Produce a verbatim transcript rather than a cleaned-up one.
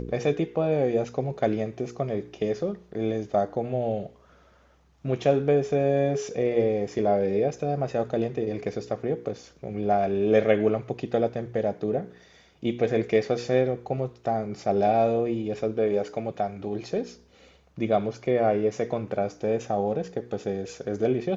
Ese tipo de bebidas como calientes con el queso les da como muchas veces eh, si la bebida está demasiado caliente y el queso está frío, pues la- le regula un poquito la temperatura y pues el queso al ser como tan salado y esas bebidas como tan dulces, digamos que hay ese contraste de sabores que pues es, es delicioso.